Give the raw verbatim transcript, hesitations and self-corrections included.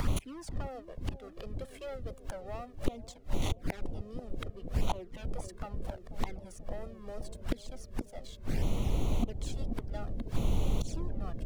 refuse, however, it would interfere with a warm friendship that he knew to be her greatest comfort and his own most precious possession. But she could not, she would not